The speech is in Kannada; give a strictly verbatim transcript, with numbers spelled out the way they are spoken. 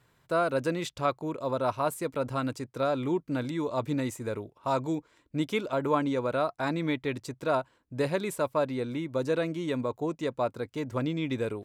ತ ರಜನೀಶ್ ಠಾಕೂರ್ ಅವರ ಹಾಸ್ಯಪ್ರಧಾನ ಚಿತ್ರ ಲೂಟ್ ನಲ್ಲಿಯೂ ಅಭಿನಯಿಸಿದರು ಹಾಗೂ ನಿಖಿಲ್ ಅಡ್ವಾಣಿಯವರ ಆನಿಮೇಟೆಡ್ ಚಿತ್ರ ದೆಹಲಿ ಸಫಾರಿಯಲ್ಲಿ ಬಜರಂಗಿ ಎಂಬ ಕೋತಿಯ ಪಾತ್ರಕ್ಕೆ ಧ್ವನಿ ನೀಡಿದರು.